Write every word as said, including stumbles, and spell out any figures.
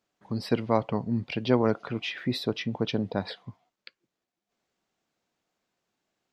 È conservato un pregevole crocifisso cinquecentesco.